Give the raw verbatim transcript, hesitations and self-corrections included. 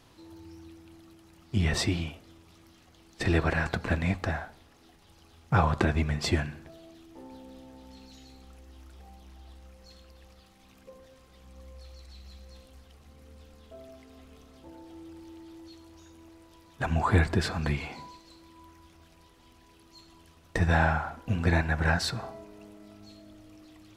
Y así se elevará tu planeta a otra dimensión. La mujer te sonríe, te da un gran abrazo